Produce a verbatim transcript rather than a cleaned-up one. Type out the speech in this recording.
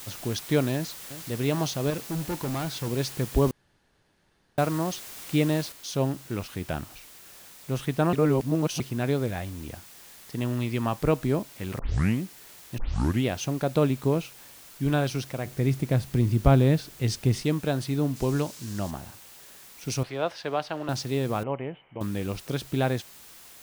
las cuestiones, deberíamos saber un poco más sobre este pueblo, darnos quiénes son los gitanos. Los gitanos son originarios de la India. Tienen un idioma propio, el en su mayoría son católicos, y una de sus características principales es que siempre han sido un pueblo nómada. Su sociedad se basa en una serie de valores donde los tres pilares